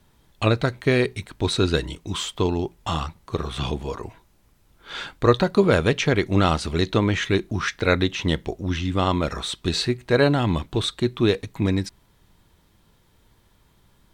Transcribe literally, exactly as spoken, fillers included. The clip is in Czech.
ale také i k posezení u stolu a k rozhovoru. Pro takové večery u nás v Litomyšli už tradičně používáme rozpisy, které nám poskytuje ekumenický